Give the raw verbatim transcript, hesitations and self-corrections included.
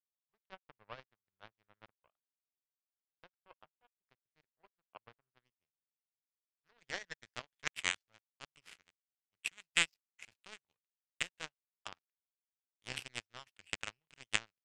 Вы часто бываете в гимназии номер два. Так что оставьте-ка теперь отзыв об этом заведении. Ну, я и написал все честно, от души. Учусь здесь шестой год. Это ад. Я же не знал, что хитромудрый Ян